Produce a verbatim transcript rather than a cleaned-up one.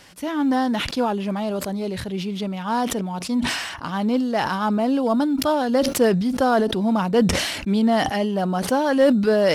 تاعنا نحكيو على الجمعية الوطنية لخريجي الجامعات المعطلين عن العمل ومن طالت بطالتهم عدد من المطالب